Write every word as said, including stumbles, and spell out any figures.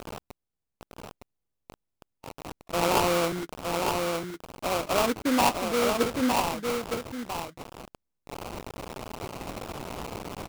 Ela é o spin-off do Breaking Bad.